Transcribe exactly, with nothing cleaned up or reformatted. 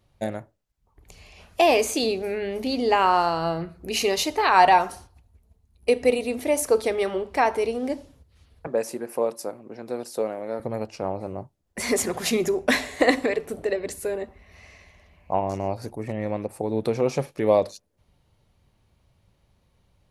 Bene. Eh sì, mm, villa vicino a Cetara. E per il rinfresco chiamiamo un catering? Eh beh sì, per forza, duecento persone, magari come facciamo se no? Se lo cucini tu per tutte le persone. No, no, se cucino io mando a fuoco tutto, c'è lo chef privato.